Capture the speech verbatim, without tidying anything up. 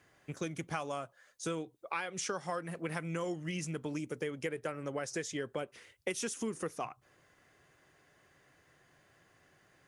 and Clint Capella. So I'm sure Harden would have no reason to believe that they would get it done in the West this year, but it's just food for thought.